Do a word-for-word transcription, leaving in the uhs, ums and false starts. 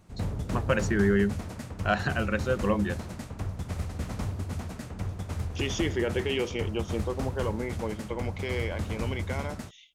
Más parecido, digo yo, a- al resto de Colombia. Sí, sí, fíjate que yo, si- yo siento como que lo mismo, yo siento como que aquí en Dominicana